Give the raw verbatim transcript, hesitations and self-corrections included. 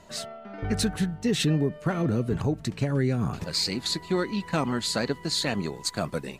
It's a tradition we're proud of and hope to carry on. A safe, secure e-commerce site of the Samuels Company.